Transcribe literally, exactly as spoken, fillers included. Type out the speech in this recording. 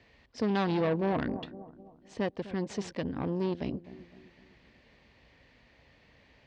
"So now you are warned," said the Franciscan on leaving.